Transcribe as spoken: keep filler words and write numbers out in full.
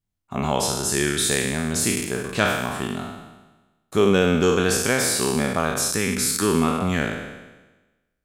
Han hasade sig ur sängen med sikte på kaffemaskinen. Kunde en dubbel espresso med bara ett steg skummat mjöl.